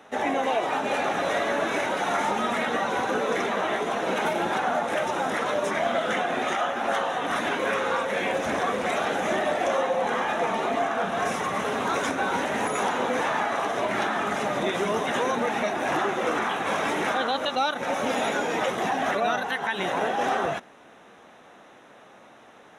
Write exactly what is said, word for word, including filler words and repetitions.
धर धर खाली